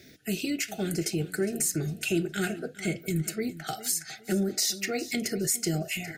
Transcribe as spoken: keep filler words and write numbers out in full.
A huge quantity of green smoke came out of the pit in three puffs and went straight into the still air.